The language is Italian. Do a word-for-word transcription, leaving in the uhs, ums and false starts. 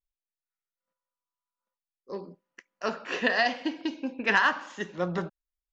O- ok, grazie. Vabbè.